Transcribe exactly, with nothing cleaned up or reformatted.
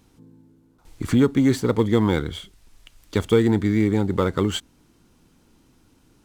Η Φιλιό πήγε ύστερα από δύο μέρες. Και αυτό έγινε επειδή η Ειρήνα την παρακαλούσε